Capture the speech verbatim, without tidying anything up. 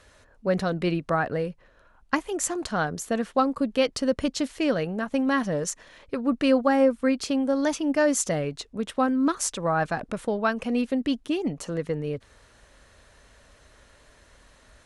went on Biddy brightly. "I think sometimes that if one could get to the pitch of feeling nothing matters, it would be a way of reaching the letting go stage, which one must arrive at before one can even begin to live in the..."